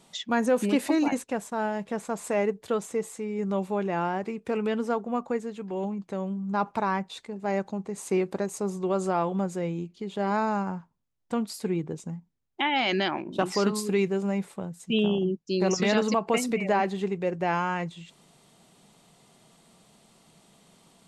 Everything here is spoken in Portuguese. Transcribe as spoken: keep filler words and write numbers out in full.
Mas eu fiquei Muito feliz complexo. que essa, que essa série trouxe esse novo olhar e pelo menos alguma coisa de bom, então, na prática, vai acontecer para essas duas almas aí que já estão destruídas, né? É, não, Já foram isso destruídas na infância, então, sim, sim, pelo isso já menos se uma perdeu. possibilidade de liberdade,